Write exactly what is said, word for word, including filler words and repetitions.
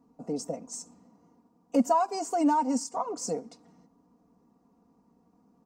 these things. It's obviously not his strong suit.